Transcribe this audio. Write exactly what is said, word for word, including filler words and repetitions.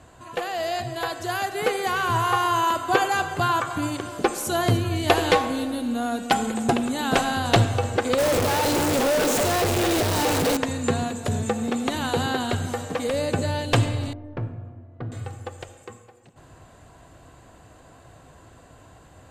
नजरिया बड़ा पापी सैया बिन न दुनिया के डाली हो सैया बिन न दुनिया के डाली।